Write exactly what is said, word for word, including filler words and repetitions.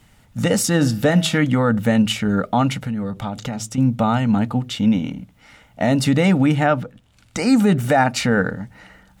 This is Venture Your Adventure Entrepreneur Podcasting by Michael Cheney. And today we have David Vatcher.